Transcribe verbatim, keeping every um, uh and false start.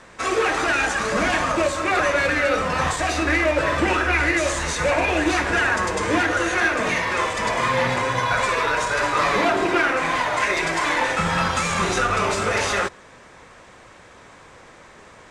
left side, left the spur that is. Session heel, pull it out heel. The whole left side, left the matter. What's the matter? Hey, jumping on spaceship.